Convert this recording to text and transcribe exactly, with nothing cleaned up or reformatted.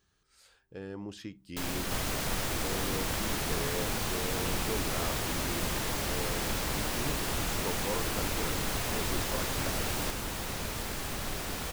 Ε, μουσική, ζωγράφη, στο χώρο της